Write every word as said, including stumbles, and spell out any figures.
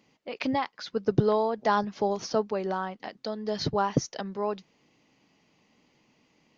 It connects with the Bloor-Danforth subway line at Dundas West and Broadview.